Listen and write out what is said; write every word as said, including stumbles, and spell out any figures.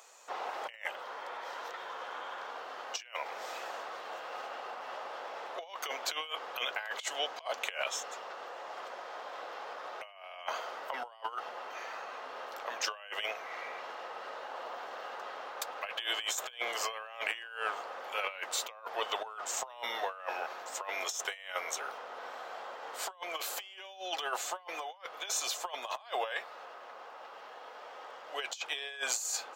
and Jim. Welcome to an actual podcast. Uh, I'm Robert. I'm driving. I do these things around here that I start with the word from, where I'm from the stands or from the field or from the what. This is from the highway, which is